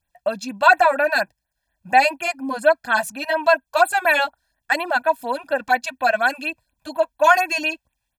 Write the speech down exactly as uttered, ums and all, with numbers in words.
अजिबात आवडनात. बँकेक म्हजो खासगी नंबर कसो मेळ्ळो आनी म्हाका फोन करपाची परवानगी तुका कोणें दिली?